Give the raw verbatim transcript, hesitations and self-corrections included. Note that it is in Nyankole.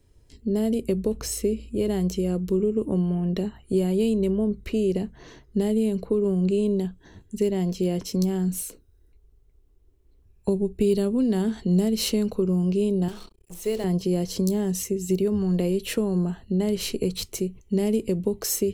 nari ebokisi y'erangi ya bururu omunda yayo einemu omupiira nari enkurungu ina z'erangi ya kinyaatsi. Obupiira buna narishi enkurungu ina z'erangi ya kinyaatsi ziri omunda y'ekyoma narishi ekiti nari ebokisi